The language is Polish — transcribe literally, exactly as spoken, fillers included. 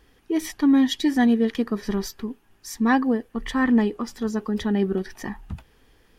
"Jest to mężczyzna niewielkiego wzrostu, smagły, o czarnej, ostro zakończonej bródce."